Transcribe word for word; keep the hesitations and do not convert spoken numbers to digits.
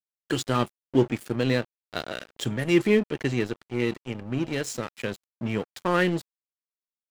Gustav will be familiar uh, to many of you because he has appeared in media such as New York Times,